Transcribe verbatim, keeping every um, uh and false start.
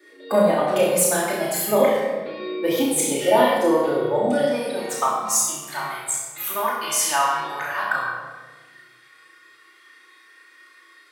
Kon je al kennis maken met Flor? We gidsen je graag door de wonderwereld van ons intranet. Flor is jouw orakel.